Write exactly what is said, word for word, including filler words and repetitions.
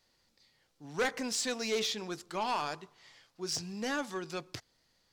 Reconciliation with God was never the